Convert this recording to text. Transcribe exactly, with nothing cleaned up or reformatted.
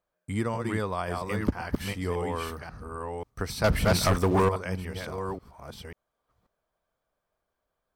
you don't realize it impacts your perception of the world and yourself.